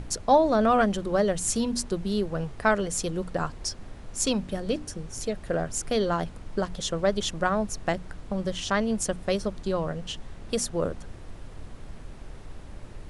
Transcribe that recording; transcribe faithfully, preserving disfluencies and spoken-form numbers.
All an orange dweller seems to be when carelessly looked at. Simply a little, circular, scale-like, blackish or reddish-brown speck on the shining surface of the orange, his word.